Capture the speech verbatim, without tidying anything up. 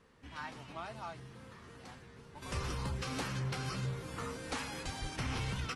Thay một mới thôi.